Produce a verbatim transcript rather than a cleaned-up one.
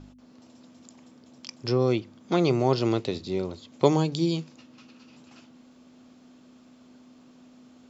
джой мы не можем это сделать помоги